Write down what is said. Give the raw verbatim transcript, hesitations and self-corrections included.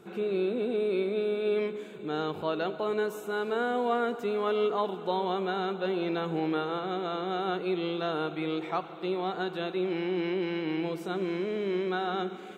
ما خلقنا السماوات والأرض وما بينهما إلا بالحق وأجل مسمى